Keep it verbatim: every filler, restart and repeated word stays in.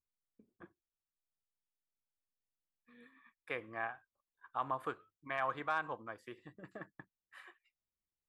เก่งอ่ะเอามาฝึกแมวที่บ้านผมหน่อยสิ